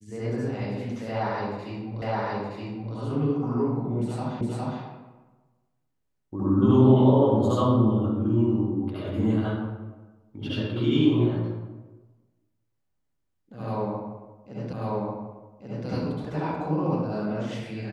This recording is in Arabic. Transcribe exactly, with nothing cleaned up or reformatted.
زي مثلًا هيبقى في دفاع، هيبقى في هجوم، دفاع، هيبقى في هجوم، أظن كلّهم هجوم صح؟ صح؟ كلهم اه انتصابهم مهاجمين كأجنحة متشكلين يعني. آه. أنت آه. أنت كنت بتلعب كورة والّا ما لكش فيها؟